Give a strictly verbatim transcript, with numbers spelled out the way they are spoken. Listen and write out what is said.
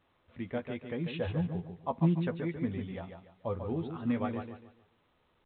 Africa के कई शहरों को अपनी चपेट में ले लिया और रोज आने वाले